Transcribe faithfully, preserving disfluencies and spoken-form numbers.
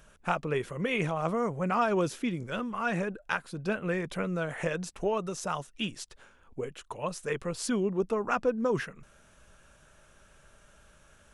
Happily for me, however, when I was feeding them, I had accidentally turned their heads toward the southeast, which course they pursued with a rapid motion.